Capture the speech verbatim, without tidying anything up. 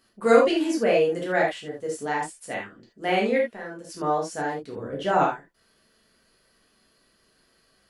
Groping his way in the direction of this last sound, Lanyard found the small side door ajar.